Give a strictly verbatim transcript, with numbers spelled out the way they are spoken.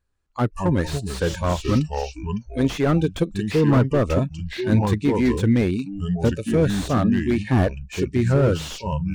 I promised, I promised said Halfman, when she undertook to kill my brother, and to give you to me, that the first son we had should be hers.